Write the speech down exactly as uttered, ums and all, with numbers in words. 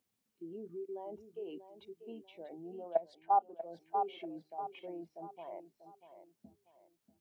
Being re-landscaped to feature numerous tropical species of trees and plants.